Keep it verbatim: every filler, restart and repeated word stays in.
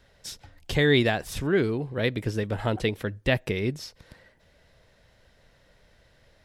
carry that through, right? Because they've been hunting for decades.